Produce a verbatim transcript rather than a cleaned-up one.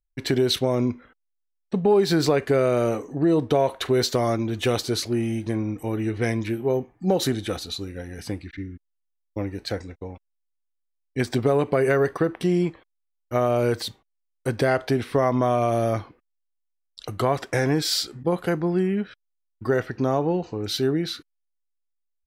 to this one. The Boys is like a real dark twist on the Justice League and or the Avengers. Well, mostly the Justice League, I think, if you want to get technical. It's developed by Eric Kripke. Uh, it's adapted from uh, a Garth Ennis book, I believe, graphic novel or a series.